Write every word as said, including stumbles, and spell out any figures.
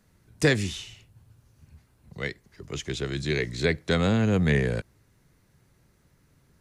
ta vie. Oui, je sais pas ce que ça veut dire exactement, là, mais... Euh...